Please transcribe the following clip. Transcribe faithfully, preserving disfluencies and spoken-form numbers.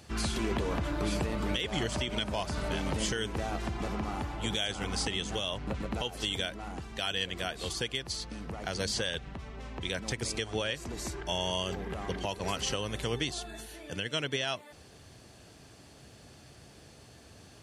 Maybe you're a Stephen F. Austin fan. I'm sure you guys are in the city as well. Hopefully you got, got in and got those tickets. As I said, we got tickets to give away on the Paul Gallant Show and the Killer Beast. And they're going to be out